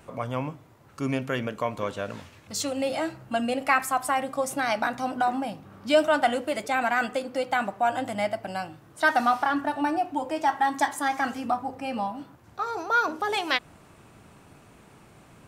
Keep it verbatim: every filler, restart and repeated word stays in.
bao nhiêu cứ miền Tây mình com thổi chả đúng không? Chuyện này á, mình miền cạp sắp sai được course này ban thông đông mày. Dương còn tại lưới pi tại cha mà làm tin tôi tam một con internet tại phần năng. Sao tại mong pram prak mấy nhá buộc kia chặt đam chặt sai cầm thì bao buộc kia món. Ồ mong, bao lên mà.